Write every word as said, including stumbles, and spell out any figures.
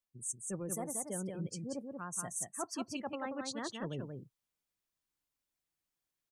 The Rosetta Stone intuitive process helps you pick up a language naturally.